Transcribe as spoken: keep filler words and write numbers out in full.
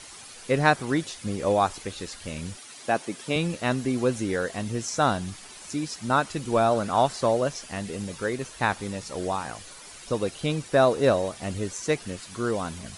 It hath reached me, O auspicious king, that the king and the wazir and his son ceased not to dwell in all solace and in the greatest happiness a while, till the king fell ill, and his sickness grew on him.